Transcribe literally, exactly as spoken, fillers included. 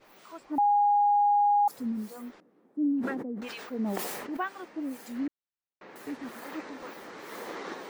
खस्थ' मोनदों जोंनि बादायगिरिफोरनाव गोबां रोखोमनि दिहुन बेसादफोरखौ